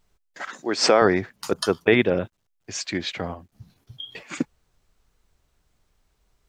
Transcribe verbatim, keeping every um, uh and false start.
We're sorry, but the beta is too strong.